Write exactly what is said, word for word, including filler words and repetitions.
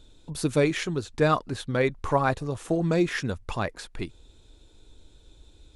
Observation was doubtless made prior to the formation of Pikes Peak.